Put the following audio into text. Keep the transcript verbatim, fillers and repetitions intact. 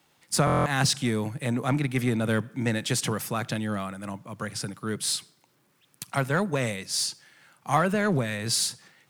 So I ask you, and I'm gonna give you another minute just to reflect on your own, and then I'll, I'll break us into groups. Are there ways, are there ways